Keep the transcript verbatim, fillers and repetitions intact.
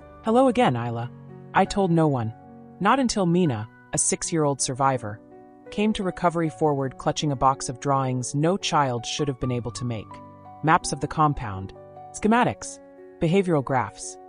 Hello again, Isla. I told no one. Not until Mina, a six-year-old survivor, came to Recovery Forward clutching a box of drawings no child should have been able to make. Maps of the compound, schematics, behavioral graphs.